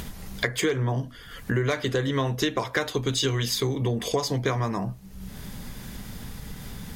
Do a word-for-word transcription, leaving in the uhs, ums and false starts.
Actuellement, le lac est alimenté par quatre petits ruisseaux dont trois sont permanents.